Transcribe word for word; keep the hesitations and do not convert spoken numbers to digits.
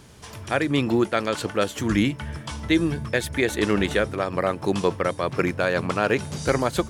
Hari Minggu tanggal sebelas Juli, tim S B S Indonesia telah merangkum beberapa berita yang menarik, termasuk